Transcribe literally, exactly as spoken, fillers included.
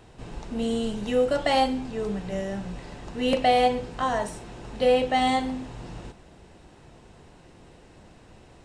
มี you ก็เป็น you เหมือนเดิม we เป็น us they เป็น